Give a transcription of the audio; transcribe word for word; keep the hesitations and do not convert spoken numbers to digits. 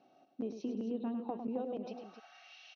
Nes i wir anghofio fynd i